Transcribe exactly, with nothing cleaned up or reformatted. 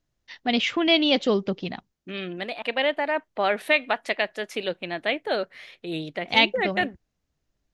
মানে শুনে নিয়ে চলতো কিনা। হুম, মানে একেবারে তারা পারফেক্ট বাচ্চা কাচ্চা ছিল কিনা, তাই তো? এইটা কিন্তু একটা একদমই।